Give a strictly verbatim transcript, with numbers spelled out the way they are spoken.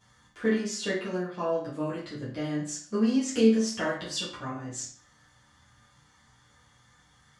Pretty circular hall devoted to the dance, Louise gave a start of surprise.